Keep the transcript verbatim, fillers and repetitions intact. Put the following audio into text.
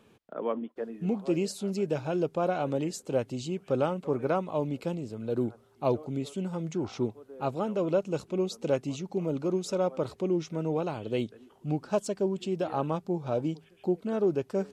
موږ د دې ستونزې د حل لپاره عملي ستراتیژي، پلان، پروګرام او میکانیزم لرو او کمیسیون هم جوړ شو. افغان دولت له خپلو ستراتیژیکو ملګرو سره پر خپلو ژمنو ولاړ دی. موږ هڅه کوو چې د عامه پوهاوي، کوکنارو د کښت